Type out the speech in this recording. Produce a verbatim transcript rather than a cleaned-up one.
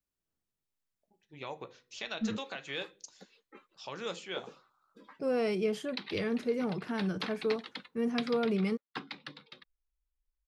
读摇滚，天哪，这嗯，都感觉好热血啊！对，也是别人推荐我看的。他说，因为他说里面